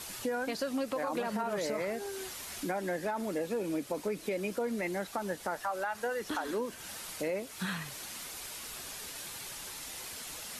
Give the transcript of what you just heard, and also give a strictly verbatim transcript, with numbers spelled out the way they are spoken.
Eso es muy poco glamuroso. No, no es glamuroso, es muy poco higiénico y menos cuando estás hablando de salud, ¿eh?